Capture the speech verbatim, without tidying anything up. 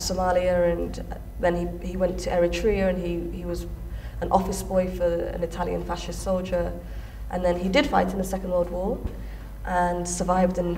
Somalia, and then he, he went to Eritrea, and he, he was an office boy for an Italian fascist soldier, and then he did fight in the Second World War and survived and